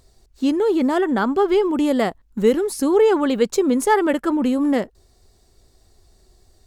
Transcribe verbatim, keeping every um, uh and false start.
இன்னும் என்னால நம்பவே முடியல, வெறும் சூரிய ஒளி வெச்சு மின்சாரம் எடுக்க முடியும்னு.